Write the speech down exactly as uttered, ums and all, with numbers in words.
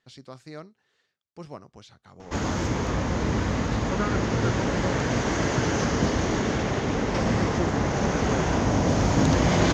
situación, pues bueno, pues acabó.